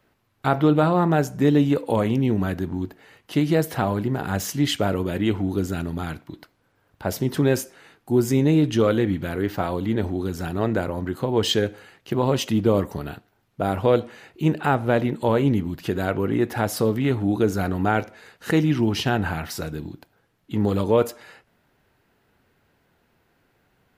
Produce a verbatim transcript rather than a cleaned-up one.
عبدالبها هم از دل یه آیینی اومده بود که یکی از تعالیم اصلیش برابری حقوق زن و مرد بود. پس میتونست گزینه جالبی برای فعالین حقوق زنان در آمریکا باشه که باهاش دیدار کنن. به هر حال این اولین آیینی بود که درباره تساوی حقوق زن و مرد خیلی روشن حرف زده بود. این ملاقات